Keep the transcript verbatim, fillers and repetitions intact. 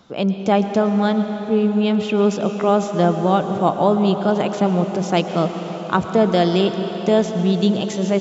Entitlement premiums rose across the board for all vehicles except motorcycles after the latest bidding exercise